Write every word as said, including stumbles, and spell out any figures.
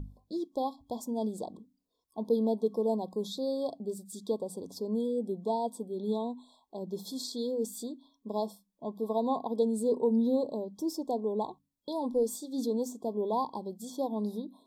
hyper personnalisable. On peut y mettre des colonnes à cocher, des étiquettes à sélectionner, des dates, des liens, euh, des fichiers aussi. Bref, on peut vraiment organiser au mieux euh, tout ce tableau-là. Et on peut aussi visionner ce tableau-là avec différentes vues